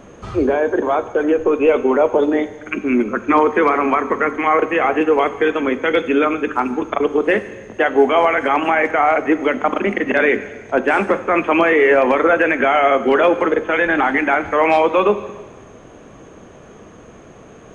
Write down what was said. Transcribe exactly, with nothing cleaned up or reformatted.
ગાયત્રી, વાત કરીએ તો જે આ ઘોડાપલની ઘટનાઓ છે વારંવાર પ્રકાશમાં આવે છે. આજે જો વાત કરીએ તો મહીસાગર જિલ્લાનો જે ખાનપુર તાલુકો છે ત્યાં ઘોઘાવાડા ગામમાં એક અજીબ ઘટના બની કે જયારે જાન પ્રસ્થાન સમયે વરરાજાને ઘોડા ઉપર બેસાડીને નાગિન ડાન્સ કરવામાં આવતો હતો.